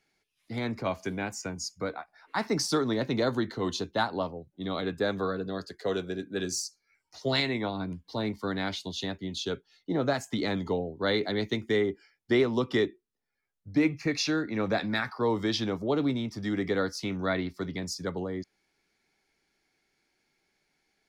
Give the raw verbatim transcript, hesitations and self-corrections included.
handcuffed in that sense. But I, I think certainly, I think every coach at that level, you know, at a Denver, at a North Dakota that that is planning on playing for a national championship, you know, that's the end goal, right? I mean, I think they they look at big picture, you know, that macro vision of what do we need to do to get our team ready for the N C double A